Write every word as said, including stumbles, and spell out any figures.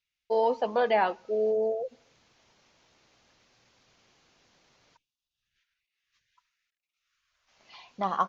Oh, sebel deh aku. Nah,